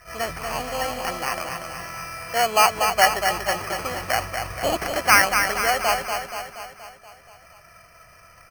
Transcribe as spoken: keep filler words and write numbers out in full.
You know, tangling and mapping. There are lots of residents and systems, each designed for your